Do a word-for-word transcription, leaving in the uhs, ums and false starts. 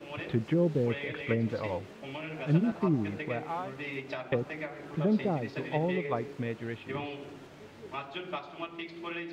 to Joe Bass Explains It All, a new series where I present guides to all of life's major issues.